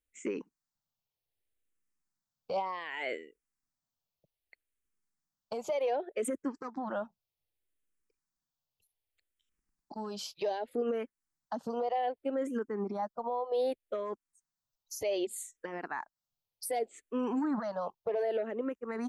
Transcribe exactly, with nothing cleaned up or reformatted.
Sí. Ah, ¿en serio? ¿Ese es tu top uno? Uy, yo a Fullme- a Fullmetal Alchemist lo tendría como mi top seis, la verdad. O sea, es muy bueno, pero de los animes que me vi